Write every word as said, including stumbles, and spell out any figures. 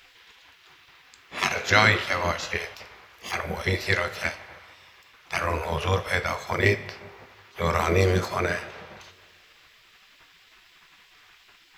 هر جایی که باشید، هر محیطی را که در اون حضور پیدا کنید نورانی میکنه.